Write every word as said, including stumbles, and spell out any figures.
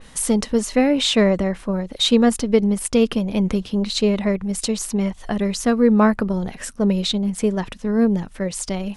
Sint was very sure, therefore, that she must have been mistaken in thinking she had heard Mister Smith utter so remarkable an exclamation as he left the room that first day.